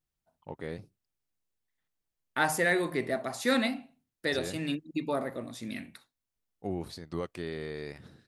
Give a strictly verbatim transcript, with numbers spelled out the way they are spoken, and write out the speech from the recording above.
Ok. Hacer algo que te apasione, pero Sí. sin ningún tipo de reconocimiento. Uh, sin duda que